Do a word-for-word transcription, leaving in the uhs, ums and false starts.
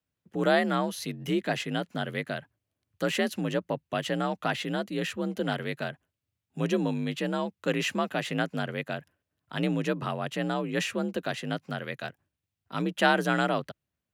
पुराय नांव सिध्दी काशिनाथ नार्वेकार. तशेंच म्हज्या पप्पाचें नांव काशिनाथ यशवंत नार्वेकार, म्हजे मम्मीचें नांव करिश्मा काशिनाथ नार्वेकार आनी म्हज्या भावाचें नांव यशवंत काशिनाथ नार्वेकार. आमी चार जाणां रावतात.